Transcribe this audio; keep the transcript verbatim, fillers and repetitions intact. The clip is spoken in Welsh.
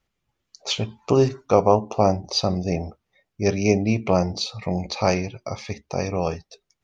Treblu gofal plant am ddim i rieni blant rhwng tair a phedair oed.